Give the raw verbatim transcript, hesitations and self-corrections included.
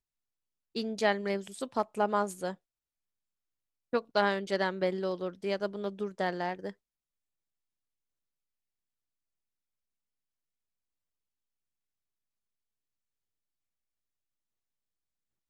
İncel mevzusu patlamazdı. Çok daha önceden belli olurdu ya da buna dur derlerdi.